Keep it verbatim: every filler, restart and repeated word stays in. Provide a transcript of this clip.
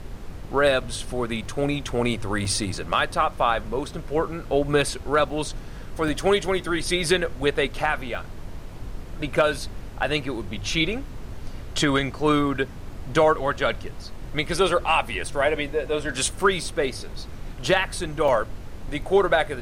Rebs for the twenty twenty-three season. My top five most important Ole Miss Rebels for the twenty twenty-three season, with a caveat, because I think it would be cheating to include Dart or Judkins. I mean, because those are obvious, right? I mean, th- those are just free spaces. Jackson Dart, the quarterback of the